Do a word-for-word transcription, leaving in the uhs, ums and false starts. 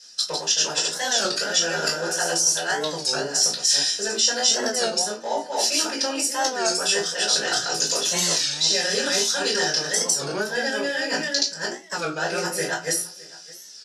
בראש של משהו אחר, אני רוצה לעשות סלט, רוצה לעשות. וזה משנה שזה או אפילו פתאום נזכר במשהו אחר, ולאחד ובוא שפתאום. שילדים אנחנו יכולים לדעת, רגע, רגע, רגע, רגע, אבל בא לי את זה.